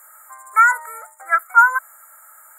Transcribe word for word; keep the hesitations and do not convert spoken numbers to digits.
Maggie, you're full of...